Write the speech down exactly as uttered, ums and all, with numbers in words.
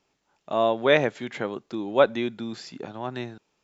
uh where have you travelled to what did you do see I don't want leh